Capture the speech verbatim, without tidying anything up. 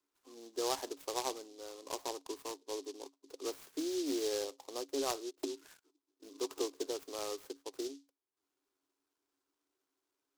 ده واحد بصراحة من من أصعب الكورسات برضه الماركتنج. بس في قناة كده على اليوتيوب دكتور كده اسمها سيد فطين،